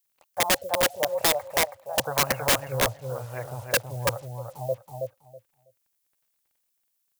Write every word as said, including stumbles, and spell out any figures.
Ty wolisz, wolisz, wolisz, jak